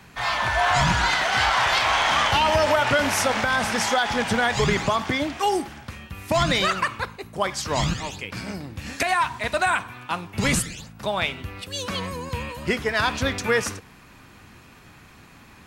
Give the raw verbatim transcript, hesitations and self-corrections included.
Our weapons of mass distraction tonight will be bumpy, ooh, funny, quite strong. Okay. Kaya, eto na, ang twist coin. He can actually twist